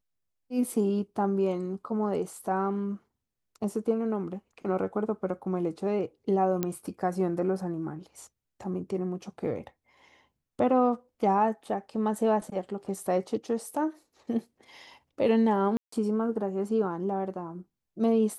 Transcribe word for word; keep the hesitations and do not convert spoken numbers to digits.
Y sí, también como de esta, mm, eso tiene un nombre que no recuerdo, pero como el hecho de la domesticación de los animales, también tiene mucho que ver. Pero ya, ya, ¿qué más se va a hacer? Lo que está hecho, hecho está. Pero nada, muchísimas gracias, Iván, la verdad. Me diste